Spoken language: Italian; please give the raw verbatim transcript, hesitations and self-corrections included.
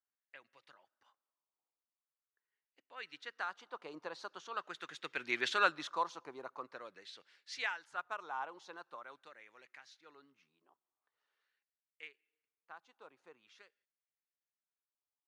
è un po' troppo. E poi dice Tacito che è interessato solo a questo che sto per dirvi, solo al discorso che vi racconterò adesso. Si alza a parlare un senatore autorevole, Cassio Longino, e Tacito riferisce